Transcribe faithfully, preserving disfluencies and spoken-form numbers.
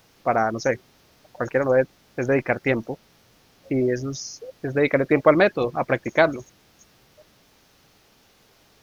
para, no sé, cualquiera lo ve, es dedicar tiempo. Y eso es, es dedicarle tiempo al método, a practicarlo.